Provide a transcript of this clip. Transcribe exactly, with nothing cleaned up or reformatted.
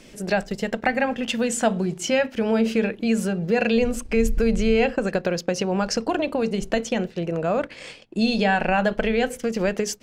Здравствуйте, это программа «Ключевые события», прямой эфир из берлинской студии «Эхо», за которую спасибо Максу Курникову. Здесь Татьяна Фельгенгауэр, и я рада приветствовать в этой студии